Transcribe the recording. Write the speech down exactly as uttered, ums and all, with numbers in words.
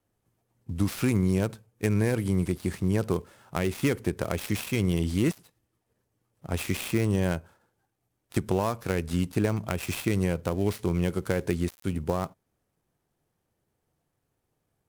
Души нет, энергии никаких нету, а эффекты-то, ощущения есть? Ощущение тепла к родителям, ощущение того, что у меня какая-то есть судьба.